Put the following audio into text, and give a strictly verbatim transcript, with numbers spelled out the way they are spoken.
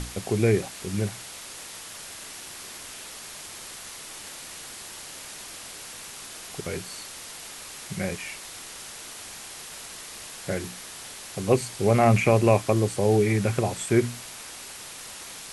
الكلية المنحة. كويس. ماشي. حلو. خلصت، وانا ان شاء الله هخلص اهو، ايه داخل على الصيف.